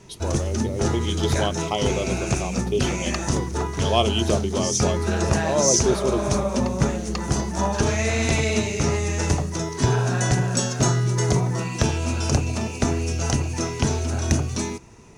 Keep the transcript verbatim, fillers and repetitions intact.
sport, right? You know, I think you just want higher levels of competition, and you know, a lot of Utah people I was talking to, like, oh, like this would have.